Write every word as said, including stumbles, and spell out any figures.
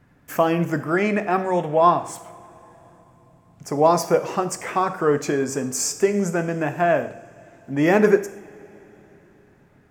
Find the green emerald wasp. It's a wasp that hunts cockroaches and stings them in the head. And the end of it